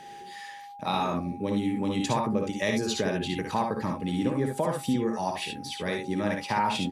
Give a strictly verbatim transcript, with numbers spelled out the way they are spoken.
Um, when you when you talk about the exit strategy of a copper company, you don't you have far fewer options, right? The amount of cash and